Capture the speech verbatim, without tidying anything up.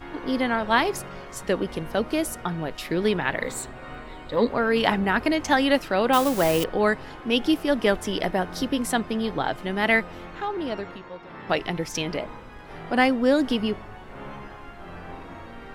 need in our lives so that we can focus on what truly matters. Don't worry, I'm not going to tell you to throw it all away or make you feel guilty about keeping something you love, no matter how many other people don't quite understand it. But I will give you